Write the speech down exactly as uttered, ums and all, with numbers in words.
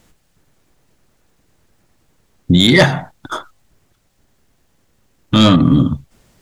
Ja. Hm.